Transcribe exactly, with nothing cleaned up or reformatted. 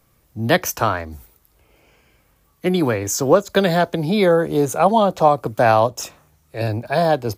next time. Anyway, so what's going to happen here is I want to talk about, and I had this